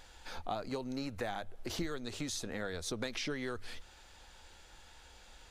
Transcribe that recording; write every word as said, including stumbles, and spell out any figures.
Uh, you'll need that here in the Houston area. So make sure you're